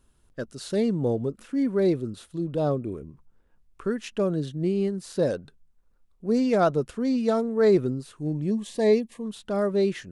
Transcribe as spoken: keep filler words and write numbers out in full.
At the same moment three ravens flew down to him, perched on his knee, and said, "We are the three young ravens whom you saved from starvation.